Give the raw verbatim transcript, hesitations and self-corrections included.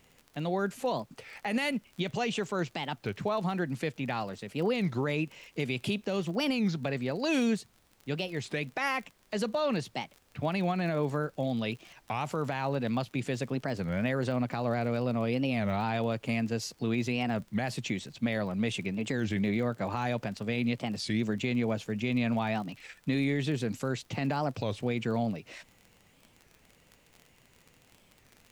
and the word full. And then you place your first bet up to one thousand two hundred fifty dollars. If you win, great. If you keep those winnings, but if you lose, you'll get your stake back as a bonus bet. twenty-one and over only. Offer valid and must be physically present in Arizona, Colorado, Illinois, Indiana, Iowa, Kansas, Louisiana, Massachusetts, Maryland, Michigan, New Jersey, New York, Ohio, Pennsylvania, Tennessee, Virginia, West Virginia, and Wyoming. New users and first ten dollars plus wager only.